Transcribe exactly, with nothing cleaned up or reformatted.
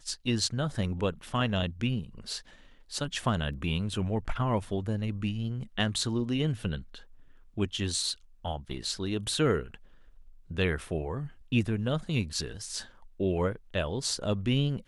objects is nothing but finite beings. Such finite beings are more powerful than a being absolutely infinite, which is obviously absurd. Therefore, either nothing exists, or else a being